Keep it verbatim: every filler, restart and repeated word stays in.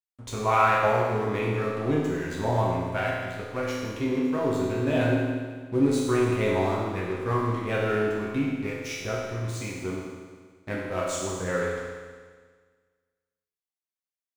to lie all the remainder of the winter, as long, in fact, as the flesh continued frozen, and then, when the spring came on, they were thrown together into a deep ditch dug to receive them, and thus were buried.